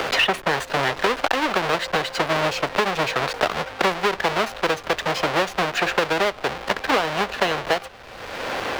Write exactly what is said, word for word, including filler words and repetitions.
szesnaście metrów, a jego nośność wyniesie pięćdziesiąt ton. Rozbiórka mostu rozpocznie się wiosną przyszłego roku. Aktualnie trwają prace